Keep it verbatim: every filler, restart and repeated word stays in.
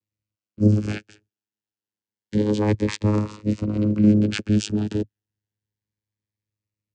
Ihre Seite stach wie von einem glühenden Spieß.